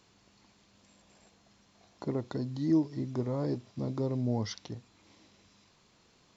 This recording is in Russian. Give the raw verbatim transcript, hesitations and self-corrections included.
крокодил играет на гармошке